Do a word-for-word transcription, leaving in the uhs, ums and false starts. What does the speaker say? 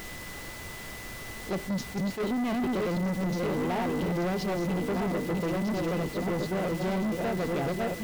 La funció genètica del nucli celular indueix les fites i recuperants de la reproducció gènica de cada